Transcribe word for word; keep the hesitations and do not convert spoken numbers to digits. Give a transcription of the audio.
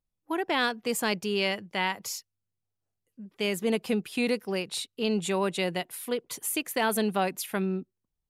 What about this idea that there's been a computer glitch in Georgia that flipped six thousand votes from